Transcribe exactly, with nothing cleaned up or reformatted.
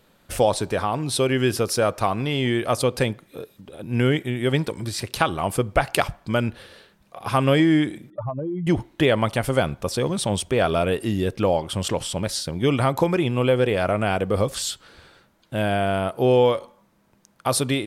facit i hand så har det ju visat sig att han är ju, alltså tänk, nu, jag vet inte om vi ska kalla honom för backup, men han har ju han har ju gjort det man kan förvänta sig av en sån spelare i ett lag som slåss om S M-guld. Han kommer in och levererar när det behövs. Eh, och alltså det,